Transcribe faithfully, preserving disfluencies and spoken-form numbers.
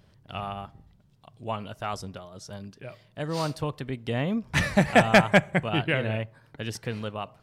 uh, won a thousand dollars, and yep. everyone talked a big game, uh, but yeah, you know yeah. they just couldn't live up